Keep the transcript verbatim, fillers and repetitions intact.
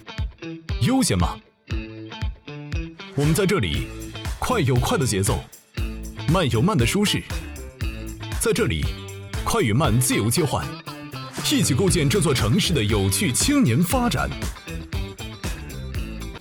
悠闲吗？我们在这里，快有快的节奏，慢有慢的舒适。在这里，快与慢自由切换，一起构建这座城市的有趣青年发展。